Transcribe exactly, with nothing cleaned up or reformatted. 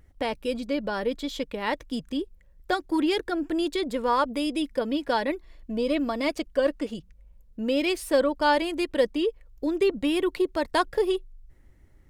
Package दे बारे च शकैत कीती तां कूरियर कंपनी च जवाबदेही दी कमी कारण मेरे मनै च करक ही। मेरे सरोकारें दे प्रति उं'दी बेरुखी परतक्ख ही।